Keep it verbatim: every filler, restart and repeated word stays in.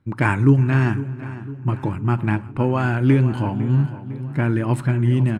การล่วงหน้ามาก่อนมากนักเพราะว่าเรื่องของการเลย์ออฟครั้งนี้เนี่ย